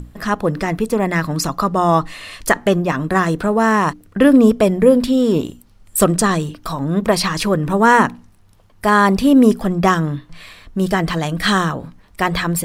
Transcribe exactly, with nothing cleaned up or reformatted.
นะคะผลการพิจารณาของสคบจะเป็นอย่างไรเพราะว่าเรื่องนี้เป็นเรื่องที่สนใจของประชาชนเพราะว่าการที่มีคนดังมีการแถลงข่าวการทำ